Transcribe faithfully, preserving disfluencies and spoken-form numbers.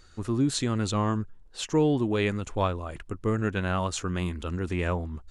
with Lucy on his arm, strolled away in the twilight, but Bernard and Alice remained under the elm.